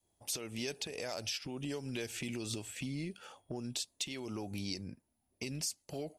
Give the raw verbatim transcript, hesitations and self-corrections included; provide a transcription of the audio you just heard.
absolvierte er ein Studium der Philosophie und Theologie in Innsbruck